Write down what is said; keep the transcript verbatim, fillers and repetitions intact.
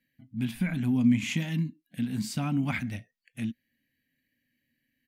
بالفعل هو من شأن الإنسان وحده